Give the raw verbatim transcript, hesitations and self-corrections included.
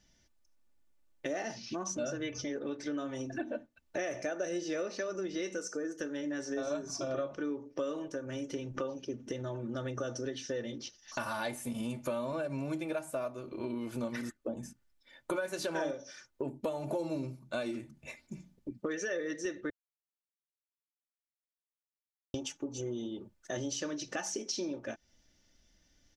É? Nossa, não sabia que tinha outro nome ainda. É, cada região chama de um jeito as coisas também, né? Às vezes o Aham. próprio pão também tem pão que tem nom- nomenclatura diferente. Ai, sim, pão é muito engraçado os nomes dos pães. Como é que vocês chamam É, o pão comum aí? pois é, eu ia dizer, tipo de. A gente chama de cacetinho, cara.